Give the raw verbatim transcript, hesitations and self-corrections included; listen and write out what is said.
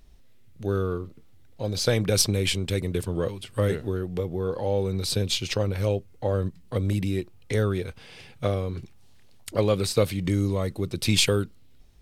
we're on the same destination, taking different roads, right? Yeah. We're, but we're all, in the sense, just trying to help our immediate area. Um, I love the stuff you do, like with the T-shirt